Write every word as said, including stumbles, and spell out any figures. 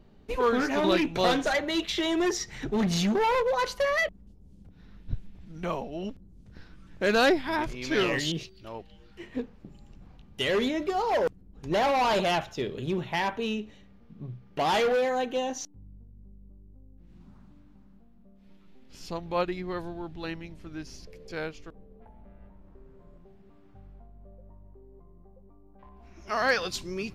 You first heard how many like, puns months. I make, Seamus? Would you want to watch that? No. And I have Seamus. to. Nope. There you go. Now I have to. Are you happy? Bioware, I guess? Somebody, whoever we're blaming for this catastrophe. Alright, let's meet